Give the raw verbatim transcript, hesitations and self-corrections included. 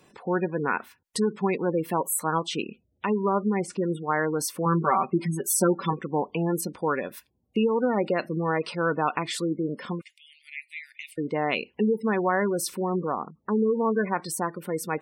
supportive enough to the point where they felt slouchy. I love my Skims wireless form bra because it's so comfortable and supportive. The older I get, the more I care about actually being comfortable every day. And with my wireless form bra, I no longer have to sacrifice my